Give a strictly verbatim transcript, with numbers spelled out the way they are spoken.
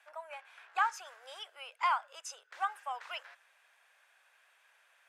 公园，邀请你与 L 一起 Run for Green。